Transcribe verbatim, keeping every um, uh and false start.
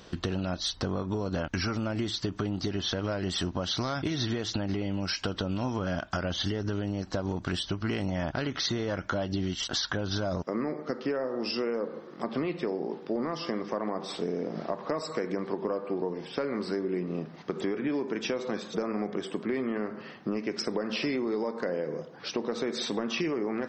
две тысячи тринадцатого года журналисты поинтересовались у посла, известно ли ему что-то новое о расследовании того преступления. Алексей Аркадьевич сказал: Ну, как я уже отметил, по нашей информации, Абхазская генпрокуратура в официальном заявлении подтвердила причастность к данному преступлению неких Сабанчиева и Лакаева. Что касается Сабанчиева, у меня,